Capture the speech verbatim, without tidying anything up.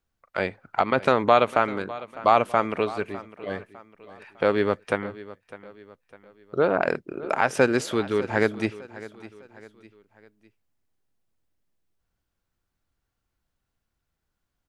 اي عامة انا بعرف اعمل بعرف اعمل رز الريز كويس. لو بيبقى بتعمل العسل الاسود والحاجات دي.